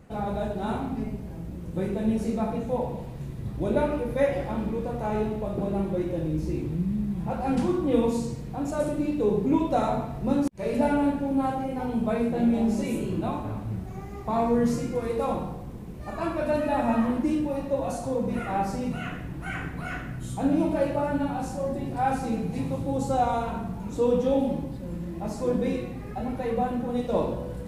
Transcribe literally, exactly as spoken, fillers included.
Agad ng vitamin C. Bakit po? Walang effect ang glutathione pag walang vitamin C. At ang good news, ang sabi dito, gluta, kailangan po natin ng vitamin C, no? Power C po ito. At ang kagandahan, hindi po ito ascorbic acid. Ano yung kaibahan ng ascorbic acid dito po sa sodium ascorbate? Anong kaibahan po nito?